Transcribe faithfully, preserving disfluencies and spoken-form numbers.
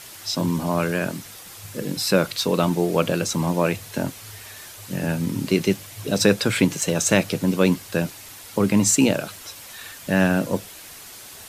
som har eh, sökt sådan vård eller som har varit eh, det, det, alltså jag törs inte säga säkert, men det var inte organiserat. Eh, och